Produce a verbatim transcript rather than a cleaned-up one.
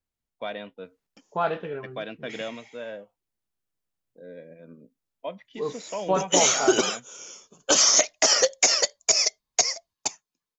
quarenta. quarenta gramas. É, quarenta gramas é, é... Óbvio que isso é só uma pancada, né?